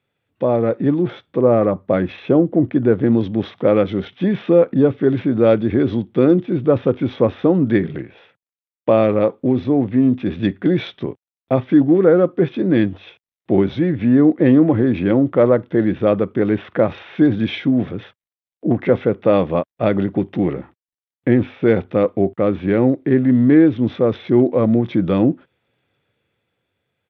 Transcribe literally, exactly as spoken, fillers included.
para ilustrar a paixão com que devemos buscar a justiça e a felicidade resultantes da satisfação deles. Para os ouvintes de Cristo, a figura era pertinente, pois viviam em uma região caracterizada pela escassez de chuvas, o que afetava a agricultura. Em certa ocasião, ele mesmo saciou a multidão